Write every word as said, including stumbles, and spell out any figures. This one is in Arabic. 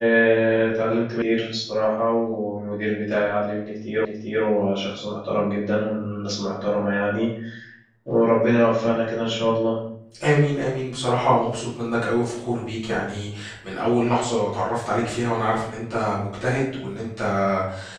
آه، اتعلمت كتير الصراحة، والمدير بتاعي علمني كتير كتير، وهو شخص محترم جدا والناس محترمة يعني. وربنا يوفقنا كده إن شاء الله. آمين آمين. بصراحة مبسوط منك أوي وفخور بيك يعني. من أول لحظة اتعرفت عليك فيها وأنا عارف إن أنت مجتهد وإن أنت